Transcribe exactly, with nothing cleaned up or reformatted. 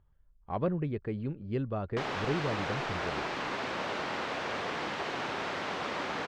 அவனுடைய கையும் இயல்பாக உறைவாளிடம் சென்றது.